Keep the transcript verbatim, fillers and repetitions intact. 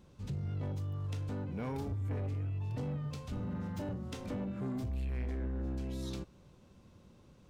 No video. Who cares?